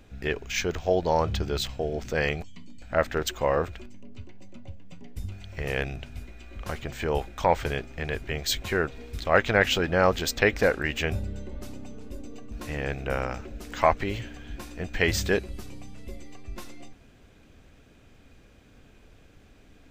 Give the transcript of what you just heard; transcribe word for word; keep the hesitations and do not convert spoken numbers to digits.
it should hold on to this whole thing after it's carved, and I can feel confident in it being secured. So I can actually now just take that region and uh, copy and paste it.